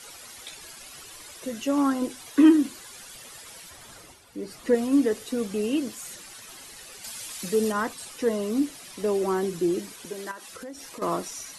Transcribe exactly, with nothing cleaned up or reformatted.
To join, you string the two beads. Do not string the one bead. Do not crisscross